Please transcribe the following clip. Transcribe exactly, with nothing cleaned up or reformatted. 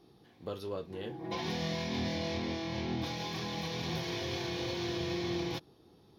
Bardzo ładnie.